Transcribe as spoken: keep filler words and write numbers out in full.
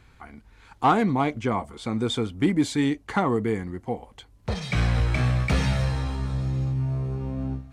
I'm Mike Jarvis, and this is B B C Caribbean Report.